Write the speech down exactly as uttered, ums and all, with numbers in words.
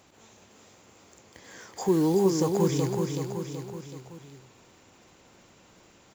Хуйло закурил.